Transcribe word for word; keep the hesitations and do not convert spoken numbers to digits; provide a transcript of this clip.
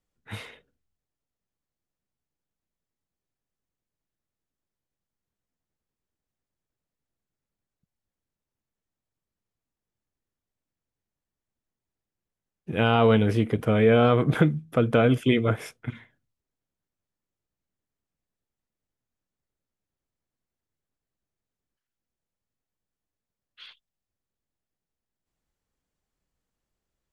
Ah, bueno, sí, que todavía faltaba el clímax.